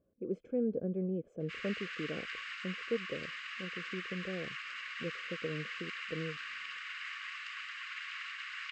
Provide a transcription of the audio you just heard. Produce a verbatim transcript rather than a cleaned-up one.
It was trimmed underneath some twenty feet up, and stood there like a huge umbrella, with circling seats beneath.